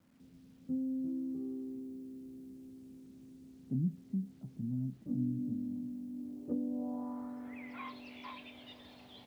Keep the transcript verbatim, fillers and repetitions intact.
The mystery of the night ends in